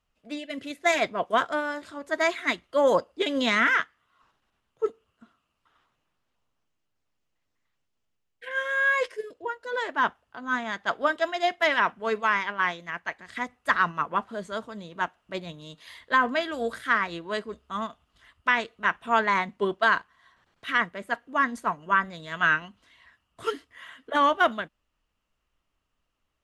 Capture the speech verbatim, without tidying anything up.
ดีเป็นพิเศษบอกว่าเออเขาจะได้หายโกรธอย่างเงี้ยคุณใช่คืออ้วนก็เลยแบบอะไรอ่ะแต่อ้วนก็ไม่ได้ไปแบบโวยวายอะไรนะแต่ก็แค่จำอ่ะว่าเพอร์เซอร์คนนี้แบบเป็นอย่างนี้เราไม่รู้ใครเว้ยคุณอ๋อไปแบบพอแลนด์ปุ๊บอ่ะผ่านไปสักวันสองวันอย่างเงี้ยมั้งคุณเราก็แบบเหมือน